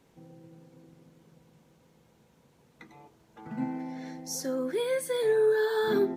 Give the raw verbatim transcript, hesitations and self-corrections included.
So is it wrong